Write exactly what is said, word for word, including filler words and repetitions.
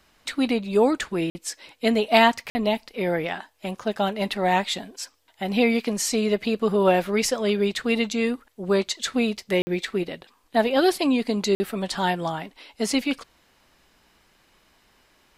tweeted your tweets in the at Connect area and click on Interactions. And here you can see the people who have recently retweeted you, which tweet they retweeted. Now the other thing you can do from a timeline is if you